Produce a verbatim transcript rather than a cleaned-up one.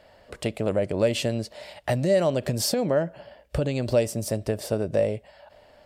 particular regulations. And then on the consumer, putting in place incentives so that they